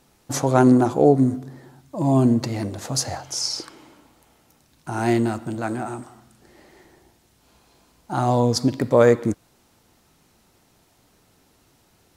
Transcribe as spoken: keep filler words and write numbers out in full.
Voran nach oben und die Hände vors Herz. Einatmen, lange Arme. Aus mit gebeugten.